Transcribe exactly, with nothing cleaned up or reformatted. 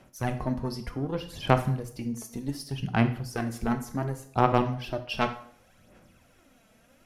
Sein kompositorisches Schaffen lässt den stilistischen Einfluss seines Landsmannes Aram Shatshak